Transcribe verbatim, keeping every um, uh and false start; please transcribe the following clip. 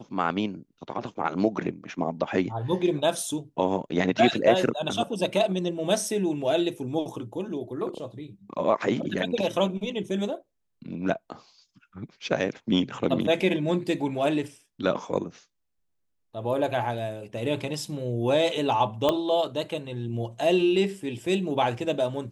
مع مين؟ تتعاطف مع المجرم مش مع الضحيه. مع المجرم نفسه. اه يعني تيجي في ده, الاخر. ده انا شايفه ذكاء من الممثل والمؤلف والمخرج، كله كلهم شاطرين. اه حقيقي انت يعني. فاكر اخراج مين الفيلم ده؟ لا مش عارف مين اخراج طب مين. فاكر المنتج والمؤلف؟ لا خالص. طب اقول لك على حاجه، تقريبا كان اسمه وائل عبد الله، ده كان المؤلف في الفيلم وبعد كده بقى منتج.